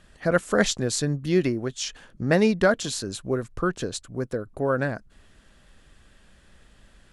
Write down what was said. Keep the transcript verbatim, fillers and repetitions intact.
had a freshness and beauty which many duchesses would have purchased with their coronet.